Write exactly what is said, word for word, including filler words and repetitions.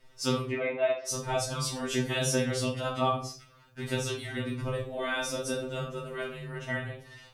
So doing that, some past customers, you're kind of setting yourself down dogs because you're going to be putting more assets into them than the revenue you're returning.